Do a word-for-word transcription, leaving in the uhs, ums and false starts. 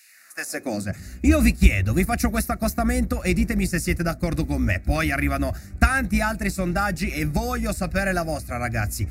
Stesse cose. Io vi chiedo, vi faccio questo accostamento e ditemi se siete d'accordo con me. Poi arrivano tanti altri sondaggi e voglio sapere la vostra, ragazzi.